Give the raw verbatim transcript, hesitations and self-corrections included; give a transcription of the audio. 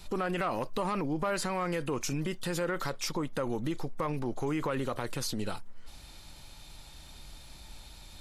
뿐 아니라 어떠한 우발 상황에도 준비태세를 갖추고 있다고 미 국방부 고위 관리가 밝혔습니다.